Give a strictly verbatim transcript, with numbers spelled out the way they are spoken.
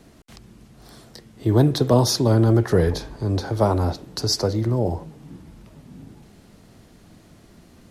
He went to Barcelona, Madrid, and Havana to study law.